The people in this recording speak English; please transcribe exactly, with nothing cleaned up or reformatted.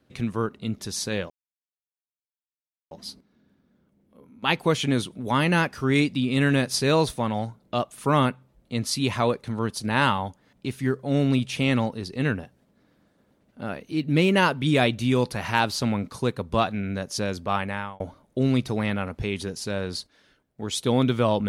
convert into sales. My question is, why not create the internet sales funnel up front and see how it converts now if your only channel is internet? Uh, it may not be ideal to have someone click a button that says buy now, only to land on a page that says we're still in development.